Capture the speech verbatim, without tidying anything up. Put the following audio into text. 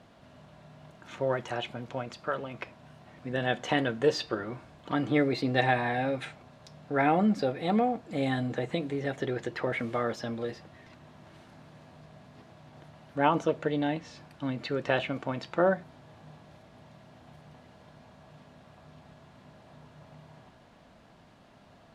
four attachment points per link. We then have ten of this sprue. On here we seem to have rounds of ammo, and I think these have to do with the torsion bar assemblies. Rounds look pretty nice, only two attachment points per.